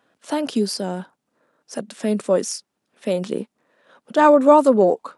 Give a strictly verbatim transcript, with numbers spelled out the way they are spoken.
"Thank you, sir," said the faint voice, faintly, "but I would rather walk."